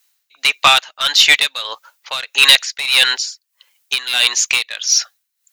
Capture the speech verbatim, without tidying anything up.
the path unsuitable for inexperienced inline skaters.